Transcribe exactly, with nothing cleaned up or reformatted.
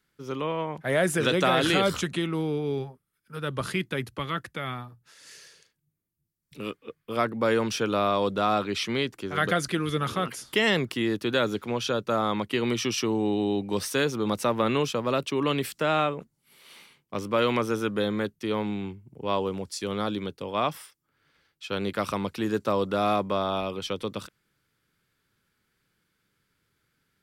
זה לא... היה איזה רגע תהליך. אחד שכאילו, לא יודע, בכית, התפרקת... רק ביום של ההודעה הרשמית. רק אז כאילו זה נחת? כן, כי אתה יודע, זה כמו שאתה מכיר מישהו שהוא גוסס במצב אנוש, אבל עד שהוא לא נפטר, אז ביום הזה זה באמת יום, וואו, אמוציונלי מטורף, שאני ככה מקליד את ההודעה ברשתות אחרות.